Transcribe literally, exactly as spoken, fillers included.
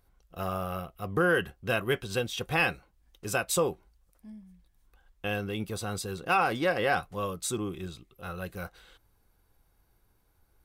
uh, a bird that represents Japan. Is that so? Mm. And the Inkyo-san says, ah, yeah, yeah. Well, tsuru is uh, like a